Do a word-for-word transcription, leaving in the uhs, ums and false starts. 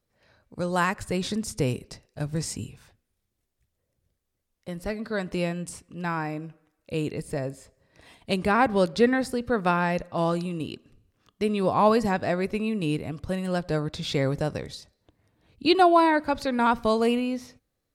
Relaxation state of receive. In Second Corinthians nine, eight, it says, and God will generously provide all you need. Then you will always have everything you need and plenty left over to share with others. You know why our cups are not full, ladies?